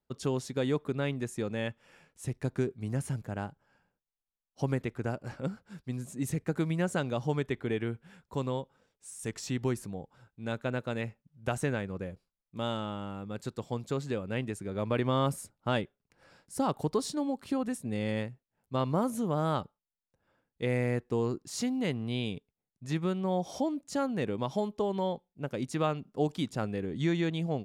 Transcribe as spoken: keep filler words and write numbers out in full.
調子が良くないんですよね。せっかく皆さんから褒めてくだせっかく皆さんが褒めてくれるこのセクシーボイスもなかなかね出せないので、まあまあちょっと本調子ではないんですが頑張ります。はい。さあ今年の目標ですね。まあまずはえっと新年に自分の本チャンネル、まあ本当のなんか一番大きいチャンネル、ゆうゆう日本